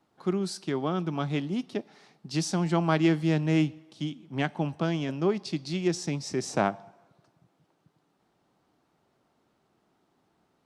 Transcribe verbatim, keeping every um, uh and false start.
cruz que eu ando, uma relíquia de São João Maria Vianney, que me acompanha noite e dia sem cessar.